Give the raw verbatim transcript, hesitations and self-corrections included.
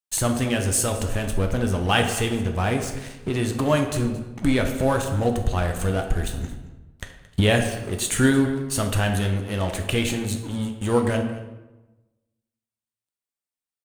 something as a self-defense weapon, as a life-saving device, it is going to be a force multiplier for that person. Yes, it's true, sometimes in, in altercations, your gun